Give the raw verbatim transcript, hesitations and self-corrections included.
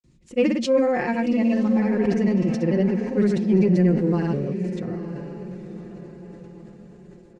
Say that you are acting as my representative, and of course you can know the model of the star.